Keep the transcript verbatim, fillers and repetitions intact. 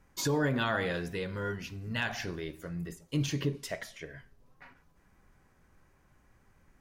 Soaring arias, they emerge naturally from this intricate texture.